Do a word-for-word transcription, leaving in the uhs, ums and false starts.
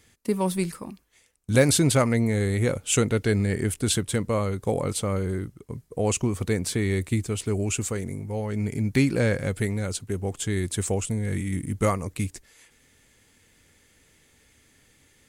Det er vores vilkår. Landsindsamling øh, her søndag den ellevte september går altså øh, overskud fra den til Gigt- og Skleroseforeningen, hvor en, en del af, af pengene altså bliver brugt til, til forskning i, i børn og gigt.